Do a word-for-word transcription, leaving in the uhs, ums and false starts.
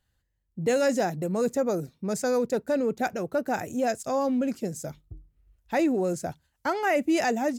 Daraja da martabar masarautar Kano ta ɗaukaka a iya tsawon mulkinsa. Haihuwarsa: an haifi Alhaji